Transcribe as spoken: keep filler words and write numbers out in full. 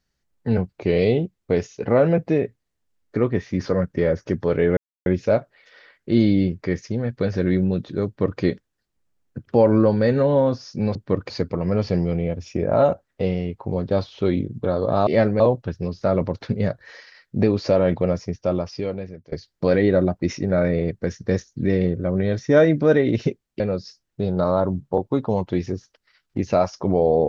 Ok, pues realmente creo que sí son actividades que podré realizar y que sí me pueden servir mucho porque por lo menos, no sé, porque sé, por lo menos en mi universidad, eh, como ya soy graduado y al menos pues nos da la oportunidad de usar algunas instalaciones, entonces podré ir a la piscina de, pues, de, de la universidad y podré ir, menos, eh, nadar un poco y como tú dices, quizás como